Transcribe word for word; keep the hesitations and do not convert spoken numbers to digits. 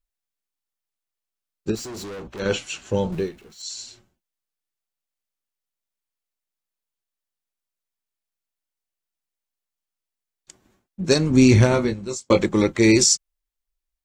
This is your cache from datas. Then we have in this particular case